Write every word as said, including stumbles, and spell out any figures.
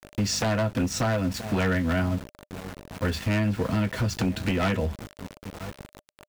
He sat up in silence, glaring round, for his hands were unaccustomed to be idle.